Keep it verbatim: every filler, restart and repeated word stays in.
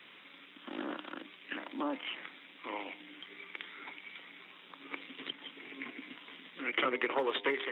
Uh, not much. Oh. I'm trying to get hold of Stacy.